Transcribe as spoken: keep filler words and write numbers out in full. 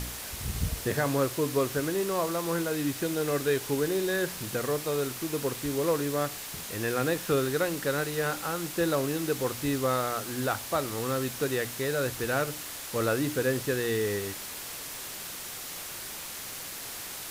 Dejamos el fútbol femenino, hablamos en la división de honor de juveniles, derrota del Club Deportivo La Oliva en el anexo del Gran Canaria ante la Unión Deportiva Las Palmas, una victoria que era de esperar por la diferencia de